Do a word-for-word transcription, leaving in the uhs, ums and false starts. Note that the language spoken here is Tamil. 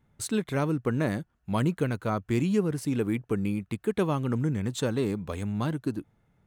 பஸ்ல டிராவல் பண்ண மணிக்கணக்கா பெரிய வரிசையில வெயிட் பண்ணி டிக்கெட்ட வாங்கணும்னு நெனச்சாலே பயமா இருக்குது.